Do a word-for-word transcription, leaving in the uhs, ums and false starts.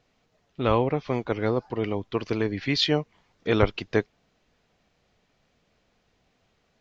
La obra fue encargada por el autor del edificio, el Arq.